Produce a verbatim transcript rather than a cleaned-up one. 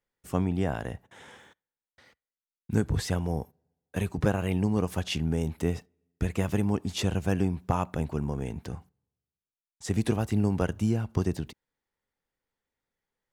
familiare, noi possiamo recuperare il numero facilmente perché avremo il cervello in pappa in quel momento. Se vi trovate in Lombardia potete utilizzare